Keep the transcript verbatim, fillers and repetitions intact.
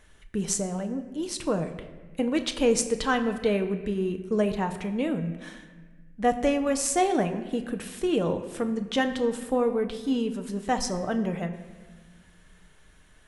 be sailing eastward, in which case the time of day would be late afternoon. That they were sailing he could feel from the gentle forward heave of the vessel under him.